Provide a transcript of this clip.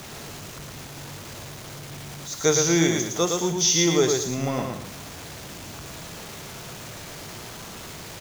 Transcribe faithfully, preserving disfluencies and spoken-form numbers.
Скажи, что случилось, ма?